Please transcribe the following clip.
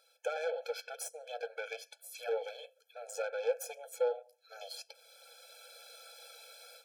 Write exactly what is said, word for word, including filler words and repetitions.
Daher unterstützen wir den Bericht Fiori in seiner jetzigen Form nicht.